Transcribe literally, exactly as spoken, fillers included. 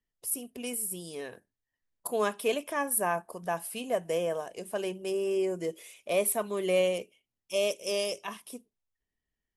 simplesinha, com aquele casaco da filha dela, eu falei, meu Deus, essa mulher é, é